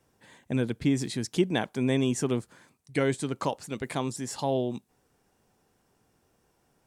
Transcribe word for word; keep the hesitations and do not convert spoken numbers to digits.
and it appears that she was kidnapped, and then he sort of goes to the cops, and it becomes this whole